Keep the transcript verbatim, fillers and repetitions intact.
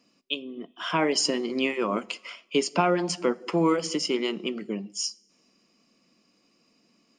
In Harrison, New York, his parents were poor Sicilian immigrants.